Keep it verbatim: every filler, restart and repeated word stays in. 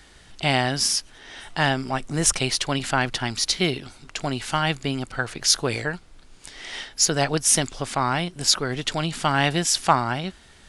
as, um, like in this case, twenty-five times two. twenty-five being a perfect square. So that would simplify. The square root of twenty-five is five.